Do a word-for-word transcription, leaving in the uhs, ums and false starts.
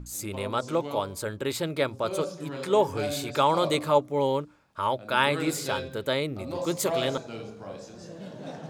सिनेमांतलो concentration कॅम्पाचो इतलो हळशिकावणो देखाव पळोवन हांव कांय दीस शांततायेन न्हिदूंकच शकलें ना.